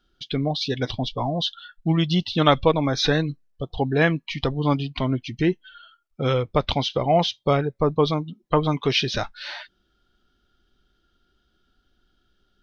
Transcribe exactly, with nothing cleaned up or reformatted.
justement s'il y a de la transparence. Vous lui dites il n'y en a pas dans ma scène, pas de problème, tu as besoin de t'en occuper, euh, pas de transparence, pas, pas, besoin, pas besoin de cocher ça.